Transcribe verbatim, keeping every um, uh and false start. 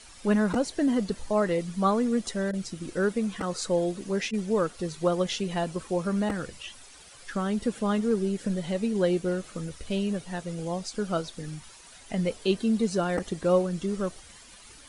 When her husband had departed, Molly returned to the Irving household, where she worked as well as she had before her marriage, trying to find relief in the heavy labor from the pain of having lost her husband, and the aching desire to go and do her